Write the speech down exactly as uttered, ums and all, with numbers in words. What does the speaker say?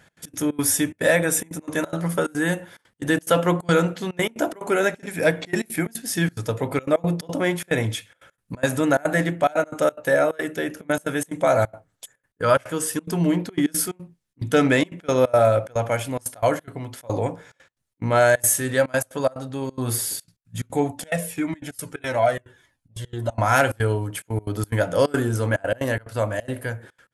que tu se pega assim, tu não tem nada pra fazer, e daí tu tá procurando, tu nem tá procurando aquele, aquele filme específico, tu tá procurando algo totalmente diferente. Mas do nada ele para na tua tela e tu, aí tu começa a ver sem parar. Eu acho que eu sinto muito isso, e também pela, pela parte nostálgica, como tu falou, mas seria mais pro lado dos, de qualquer filme de super-herói de, da Marvel, tipo, dos Vingadores, Homem-Aranha, Capitão América.